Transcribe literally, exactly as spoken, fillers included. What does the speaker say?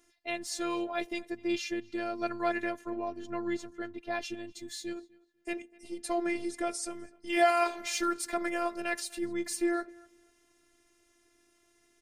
And so I think that they should uh, let him ride it out for a while. There's no reason for him to cash it in too soon. And he told me he's got some, yeah, shirts coming out in the next few weeks here.